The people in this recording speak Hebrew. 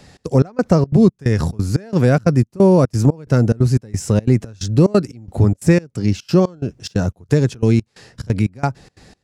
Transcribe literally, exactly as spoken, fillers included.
עולם התרבות חוזר, ויחד איתו התזמורת האנדלוסית הישראלית אשדוד, עם קונצרט ראשון שהכותרת שלו היא חגיגה